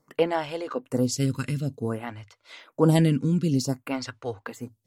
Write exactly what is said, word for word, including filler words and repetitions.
enää helikopterissa, joka evakuoi hänet, kun hänen umpilisäkkeensä puhkesi.